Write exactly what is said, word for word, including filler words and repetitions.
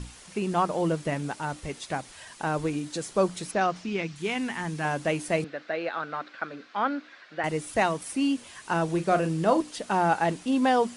Not all of them are pitched up. Uh, we just spoke to Cell C again, and uh, they saying that they are not coming on. That is Cell C. Uh, we got a note, uh, an email